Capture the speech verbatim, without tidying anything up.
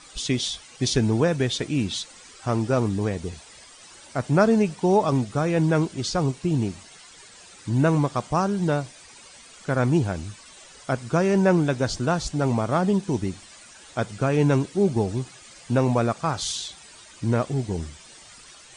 nineteen six hanggang nine. At narinig ko ang gaya ng isang tinig ng makapal na karamihan at gaya ng lagaslas ng maraming tubig at gaya ng ugong ng malakas na ugong.